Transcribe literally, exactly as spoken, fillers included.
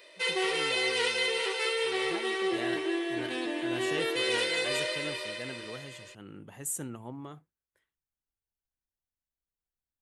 يعني انا انا شايف يعني عايز اتكلم في الجانب الوحش عشان بحس ان هما